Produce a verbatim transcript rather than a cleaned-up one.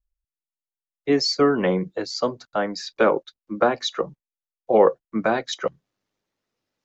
His surname is sometimes spelt Backstrom or Bagstrom.